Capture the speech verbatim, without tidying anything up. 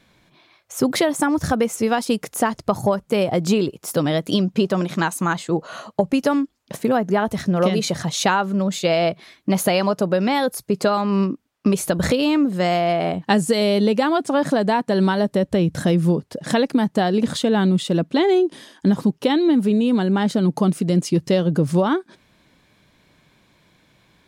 סוג של שם אותך בסביבה שהיא קצת פחות uh, אג'ילית, זאת אומרת, אם פתאום נכנס משהו, או פתאום, אפילו האתגר הטכנולוגי כן. שחשבנו שנסיים אותו במרץ, פתאום מסתבכים ו... אז uh, לגמרי צריך לדעת על מה לתת את ההתחייבות. חלק מהתהליך שלנו של הפלנינג, אנחנו כן מבינים על מה יש לנו קונפידנס יותר גבוה,